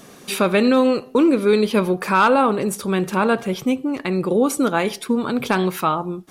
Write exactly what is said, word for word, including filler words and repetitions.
Durch Verwendung ungewöhnlicher vokaler und instrumentaler Techniken einen großen Reichtum an Klangfarben.